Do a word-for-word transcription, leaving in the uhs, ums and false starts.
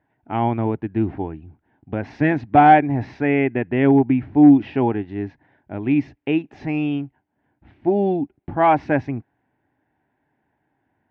I don't know what to do for you. But since Biden has said that there will be food shortages, at least eighteen food processing